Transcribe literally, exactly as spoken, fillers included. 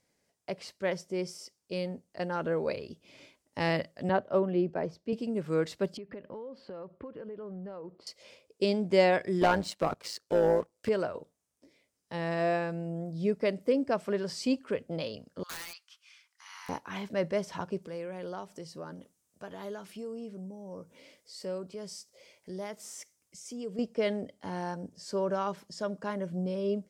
express this in another way. Uh, not only by speaking the words, but you can also put a little note in their lunchbox or pillow. Um, you can think of a little secret name, like, uh, I have my best hockey player, I love this one, but I love you even more. So just let's see if we can um, sort of some kind of name